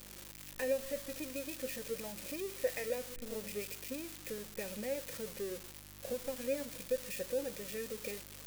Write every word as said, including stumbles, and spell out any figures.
Alors cette petite visite au château de l'Antisse, elle a pour objectif de permettre de reparler un petit peu de ce château. On a déjà eu l'occasion